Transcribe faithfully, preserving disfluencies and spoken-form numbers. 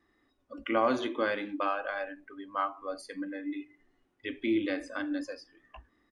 A clause requiring bar iron to be marked was similarly repealed as unnecessary.